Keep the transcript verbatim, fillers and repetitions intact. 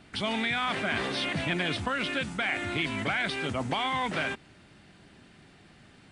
On the offense. In his first at bat, he blasted a ball that